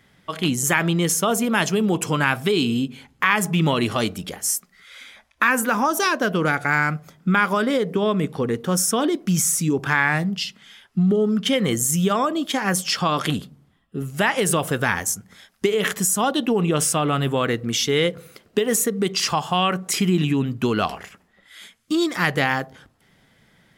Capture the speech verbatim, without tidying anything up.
زمینه ساز یه مجموعه متنوعی از بیماری‌های دیگه است. از لحاظ عدد و رقم مقاله ادعا میکنه تا سال بیست سی و پنج ممکنه زیانی که از چاقی و اضافه وزن به اقتصاد دنیا سالانه وارد میشه برسه به چهار تریلیون دلار. این عدد